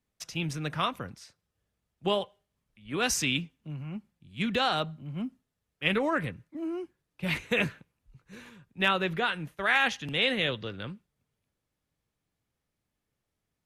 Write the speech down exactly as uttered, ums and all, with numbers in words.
teams in the conference. Well, U S C, mm-hmm. U W, mm-hmm. and Oregon. Mm-hmm. Okay. Now, they've gotten thrashed and manhandled in them.